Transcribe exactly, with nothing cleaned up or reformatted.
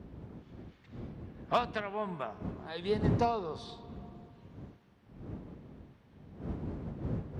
Otra bomba, ahí vienen todos.